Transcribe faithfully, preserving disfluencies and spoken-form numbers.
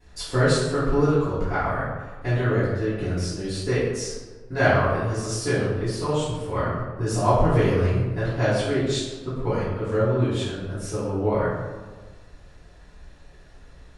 First for political power and directed against new states. Now it has assumed a social form. It is all prevailing and has reached the point of revolution and civil war.